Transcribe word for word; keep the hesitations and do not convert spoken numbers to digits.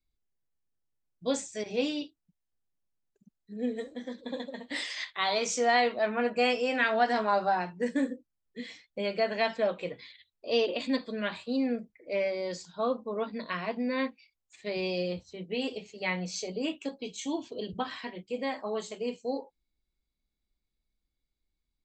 بص هي. معلش بقى، يبقى المرة الجاية ايه نعوضها مع بعض. هي جت غفلة وكده. إيه، احنا كنا رايحين إيه صحاب، ورحنا قعدنا في في بي في يعني الشاليه، كنت تشوف البحر كده، هو شاليه فوق.